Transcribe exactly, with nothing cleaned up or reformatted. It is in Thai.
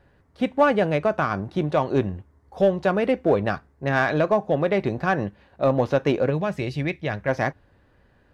คิดว่ายังไงก็ตามคิมจองอึนคงจะไม่ได้ป่วยหนักนะฮะแล้วก็คงไม่ได้ถึงขั้นหมดสติหรือว่าเสียชีวิตอย่างกระแส